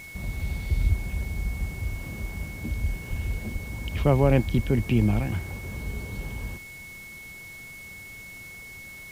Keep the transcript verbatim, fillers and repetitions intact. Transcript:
Il faut avoir un petit peu le pied marin.